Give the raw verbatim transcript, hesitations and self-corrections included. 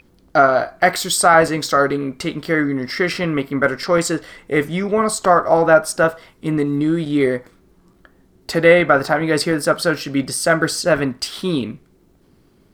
uh, exercising, starting taking care of your nutrition, making better choices. If you want to start all that stuff in the new year, today, by the time you guys hear this episode, should be December seventeenth.